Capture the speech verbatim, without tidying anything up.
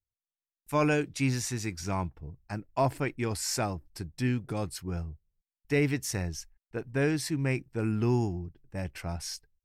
Follow Jesus' example and offer yourself to do God's will. David says that those who make the Lord their trust